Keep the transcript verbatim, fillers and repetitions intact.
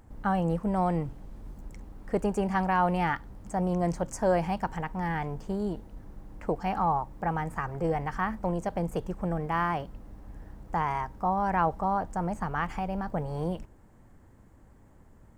เอาอย่างนี้คุณนนท์คือจริงๆทางเราเนี่ยจะมีเงินชดเชยให้กับพนักงานที่ถูกให้ออกประมาณสามเดือนนะคะตรงนี้จะเป็นสิทธิ์ที่คุณนนท์ได้แต่ก็เราก็จะไม่สามารถให้ได้มากกว่านี้